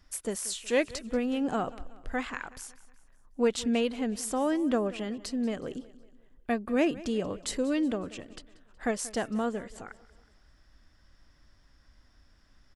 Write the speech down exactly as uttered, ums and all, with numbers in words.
It's the strict bringing up, perhaps, which made him so indulgent to Milly, a great deal too indulgent, her stepmother thought.